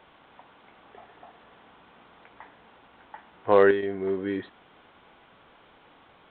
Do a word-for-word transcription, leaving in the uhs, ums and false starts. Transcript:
Party, movies.